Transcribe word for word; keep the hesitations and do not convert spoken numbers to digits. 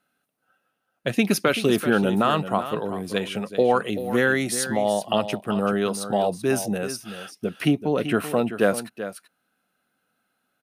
I think especially, I think especially if you're in a nonprofit organization, organization or a or very, a very small, small entrepreneurial, entrepreneurial small business, business, the people at your front, your front desk, desk